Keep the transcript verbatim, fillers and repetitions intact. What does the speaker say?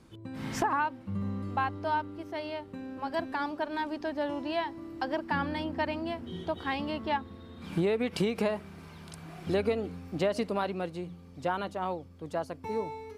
साहब, बात तो आपकी सही है, मगर काम करना भी तो जरूरी है। अगर काम नहीं करेंगे तो खाएंगे क्या? ये भी ठीक है, लेकिन जैसी तुम्हारी मर्जी, जाना चाहो तो जा सकती हो,